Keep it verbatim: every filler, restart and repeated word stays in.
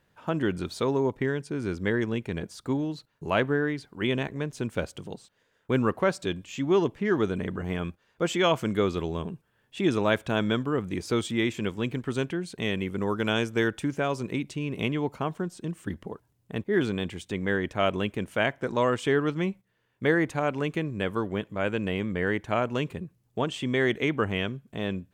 hundreds of solo appearances as Mary Lincoln at schools, libraries, reenactments, and festivals. When requested, she will appear with an Abraham, but she often goes it alone. She is a lifetime member of the Association of Lincoln Presenters and even organized their two thousand eighteen annual conference in Freeport. And here's an interesting Mary Todd Lincoln fact that Laura shared with me. Mary Todd Lincoln never went by the name Mary Todd Lincoln. Once she married Abraham, and